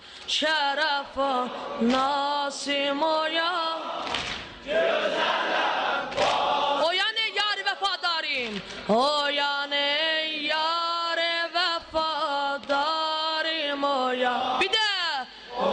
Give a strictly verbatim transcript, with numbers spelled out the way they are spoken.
şerefe nasim oya oyan ey yar vefadarım oyan ey yar vefadarım oya bir de